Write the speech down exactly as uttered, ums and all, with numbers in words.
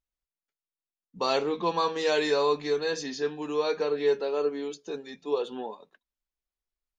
Barruko mamiari dagokionez, izenburuak argi eta garbi uzten ditu asmoak.